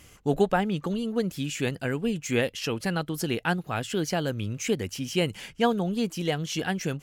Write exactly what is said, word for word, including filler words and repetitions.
我国白米供应问题悬而未决，首相纳杜兹里安华设下了明确的期限，要农业及粮食安全